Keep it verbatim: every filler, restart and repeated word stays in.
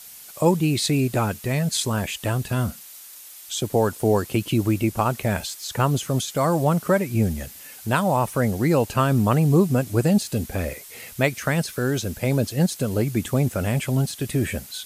odc.dance slash downtown. Support for K Q V D podcasts comes from Star One Credit Union, now offering real-time money movement with Instant Pay. Make transfers and payments instantly between financial institutions.